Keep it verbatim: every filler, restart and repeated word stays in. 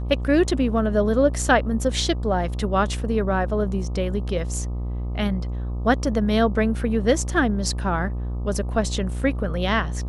It grew to be one of the little excitements of ship life to watch for the arrival of these daily gifts. And, "What did the mail bring for you this time, Miss Carr?" was a question frequently asked.